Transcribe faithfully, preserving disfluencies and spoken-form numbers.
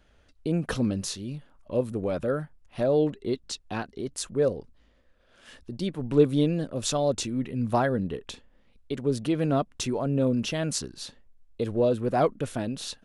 inclemency of the weather held it at its will. The deep oblivion of solitude environed it. It was given up to unknown chances. It was without defense